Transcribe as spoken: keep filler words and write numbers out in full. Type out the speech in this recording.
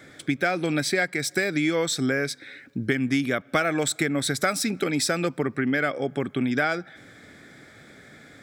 hospital, donde sea que esté, Dios les bendiga. Para los que nos están sintonizando por primera oportunidad,